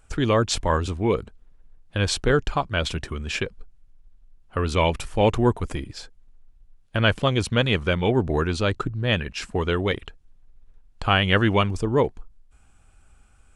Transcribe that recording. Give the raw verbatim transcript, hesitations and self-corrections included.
three large spars of wood, and a spare topmast or two in the ship. I resolved to fall to work with these, and I flung as many of them overboard as I could manage for their weight, tying every one with a rope.